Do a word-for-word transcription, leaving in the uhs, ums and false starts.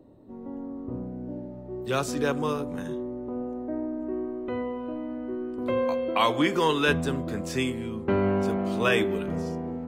Y'all see that mug, man? Are we gonna let them continue to play with us?